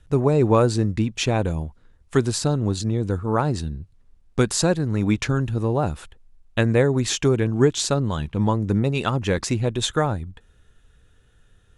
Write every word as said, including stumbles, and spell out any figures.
The way was in deep shadow, for the sun was near the horizon. But suddenly we turned to the left, and there we stood in rich sunlight among the many objects he had described.